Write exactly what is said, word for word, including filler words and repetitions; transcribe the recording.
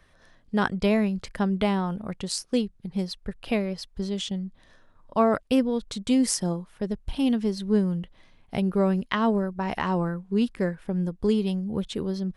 not daring to come down or to sleep in his precarious position, or able to do so for the pain of his wound, and growing hour by hour weaker from the bleeding which it was